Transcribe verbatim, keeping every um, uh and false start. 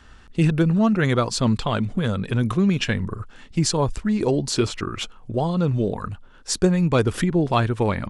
He had been wandering about some time when, in a gloomy chamber, he saw three old sisters, wan and worn, spinning by the feeble light of a lamp.